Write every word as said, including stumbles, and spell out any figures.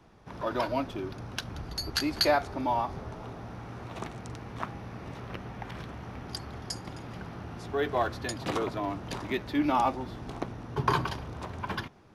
or don't want to. But these caps come off. Spray bar extension goes on. You get two nozzles.